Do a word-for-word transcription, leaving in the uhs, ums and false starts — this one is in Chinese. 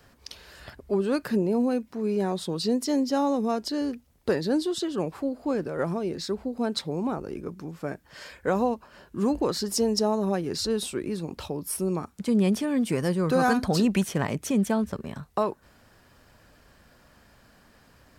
我觉得肯定会不一样。首先建交的话，这本身就是一种互惠的，然后也是互换筹码的一个部分。然后如果是建交的话，也是属于一种投资嘛。就年轻人觉得就是说跟统一比起来，建交怎么样？哦、呃。